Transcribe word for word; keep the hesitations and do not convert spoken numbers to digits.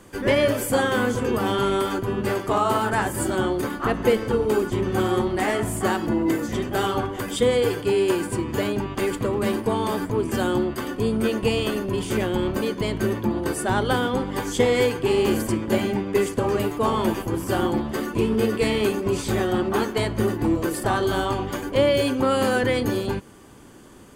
Meu São João do meu coração, me apertou de mão nessa multidão. Cheguei esse tempo, eu estou em confusão e ninguém me chame dentro do salão. Cheguei esse tempo, eu estou em confusão e ninguém me chame dentro do salão. Ei, moreninho,